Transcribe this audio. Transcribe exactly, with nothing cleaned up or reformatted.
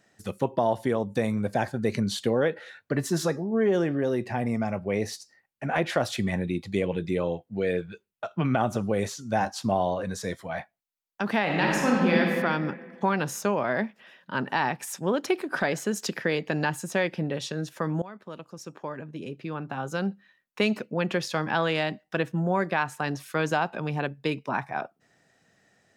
the football field thing, the fact that they can store it, but it's this like really, really tiny amount of waste. And I trust humanity to be able to deal with amounts of waste that small in a safe way. Okay, next one here from Pornosaur on X. Will it take a crisis to create the necessary conditions for more political support of the A P one thousand? Think Winter Storm Elliott, but if more gas lines froze up and we had a big blackout.